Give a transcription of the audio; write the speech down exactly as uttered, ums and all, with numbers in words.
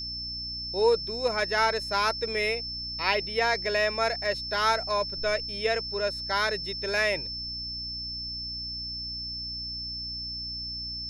ओ दू हजार सातमे idea glamour star of the year पुरस्कार जितलनि।